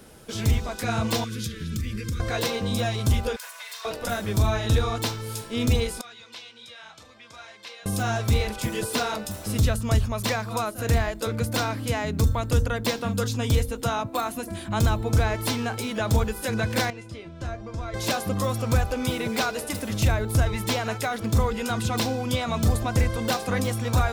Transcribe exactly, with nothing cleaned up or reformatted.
Жми пока можешь, двигай поколения, иди только вперед, пробивай лед. Имей свое мнение, убивай беса, верь в чудеса. Сейчас в моих мозгах воцаряет только страх. Я иду по той тропе, там точно есть эта опасность. Она пугает сильно и доводит всех до крайности. Так бывает часто, просто в этом мире гадости встречаются везде, на каждом пройденном шагу. Не могу смотреть туда, в стороне сливаю